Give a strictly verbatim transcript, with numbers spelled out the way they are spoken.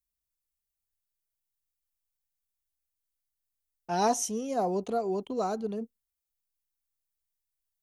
Ah, sim, a outra, o outro lado, né?